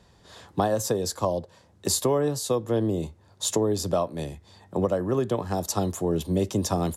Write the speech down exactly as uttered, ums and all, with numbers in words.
My essay is called Historia sobre mí, Stories About Me, and what I really don't have time for is making time